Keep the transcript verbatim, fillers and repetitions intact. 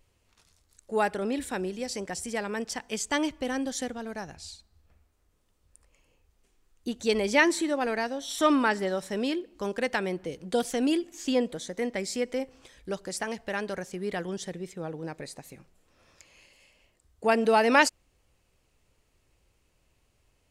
cuatro mil familias en Castilla-La Mancha están esperando ser valoradas. Y quienes ya han sido valorados son más de doce mil, concretamente doce mil ciento setenta y siete los que están esperando recibir algún servicio o alguna prestación. Cuando además